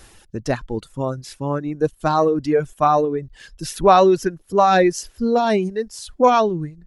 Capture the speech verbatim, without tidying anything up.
The dappled fawns fawning, the fallow deer following, the swallows and flies flying and swallowing.